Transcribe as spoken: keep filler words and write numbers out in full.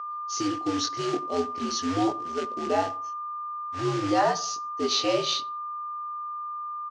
Circumscriu el crismó decorat d'un llaç teixeix